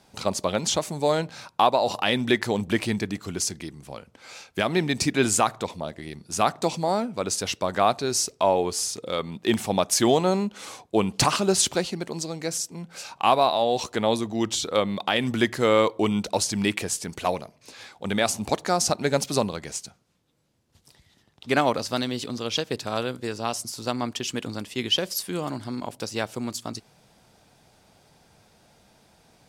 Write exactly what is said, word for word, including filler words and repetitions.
Transparenz schaffen wollen, aber auch Einblicke und Blicke hinter die Kulisse geben wollen. Wir haben ihm den Titel Sag doch mal gegeben. Sag doch mal, weil es der Spagat ist aus ähm, Informationen und Tacheles sprechen mit unseren Gästen, aber auch genauso gut ähm, Einblicke und aus dem Nähkästchen plaudern. Und im ersten Podcast hatten wir ganz besondere Gäste. Genau, das war nämlich unsere Chefetage. Wir saßen zusammen am Tisch mit unseren vier Geschäftsführern und haben auf das Jahr fünfundzwanzig